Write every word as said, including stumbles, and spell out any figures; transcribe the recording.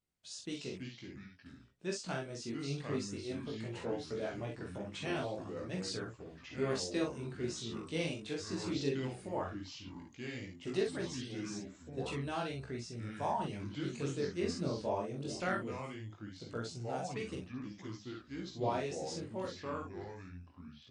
Speaking. Speaking. This time, as you this increase the input control for that microphone channel on the mixer, you are still increasing the gain, just as you did before. The difference is that you're not increasing the volume because there is no volume to start with. The person's not speaking. Why is this important?